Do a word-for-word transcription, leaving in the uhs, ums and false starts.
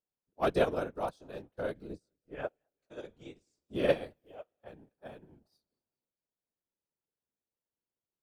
I downloaded Russian and Kyrgyz. Yeah. Kyrgyz. Yeah. Yeah. And and